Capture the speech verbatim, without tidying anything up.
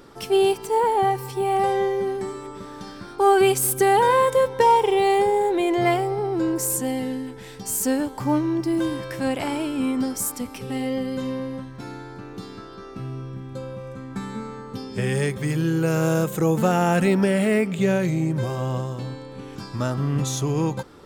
Hvite fjell, og visste du bare min lengsel, så kom du hver eneste kveld. Jeg ville fra være i meg gøyma, men så